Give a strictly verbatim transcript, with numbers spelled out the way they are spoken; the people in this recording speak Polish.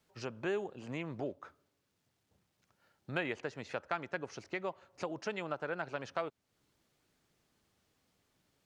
że był z nim Bóg. My jesteśmy świadkami tego wszystkiego, co uczynił na terenach zamieszkałych